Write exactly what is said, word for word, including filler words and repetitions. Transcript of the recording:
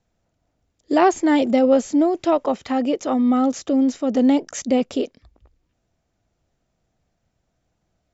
Last night there was no talk of targets or milestones for the next decade.